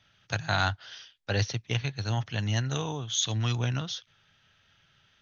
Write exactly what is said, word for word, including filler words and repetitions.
para, para este viaje que estamos planeando son muy buenos.